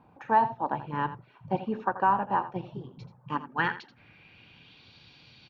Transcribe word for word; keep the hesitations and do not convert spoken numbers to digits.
dreadful to him that he forgot about the heat and went